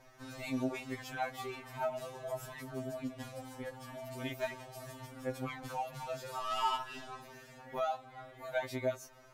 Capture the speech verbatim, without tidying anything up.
Being a weaker should actually have a little more flavor going in here. What do you think? That's what we're calling pleasure. Well, we've actually got